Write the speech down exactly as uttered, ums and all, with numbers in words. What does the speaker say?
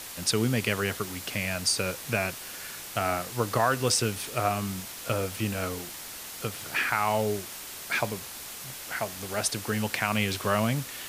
And so we make every effort we can so that uh, regardless of, um, of, you know, of how, how the, how the rest of Greenville County is growing,